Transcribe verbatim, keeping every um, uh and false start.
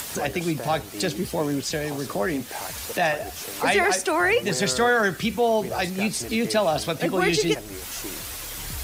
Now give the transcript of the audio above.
I think we talked just before we started recording that. Is I, there a story? I, is there a story or people? I, you, you tell us what people like, usually.